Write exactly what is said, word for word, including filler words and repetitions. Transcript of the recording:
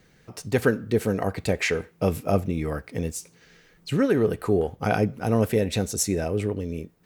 It's different, different architecture of, of New York. And it's, it's really, really cool. I, I, I don't know if you had a chance to see that. It was really neat.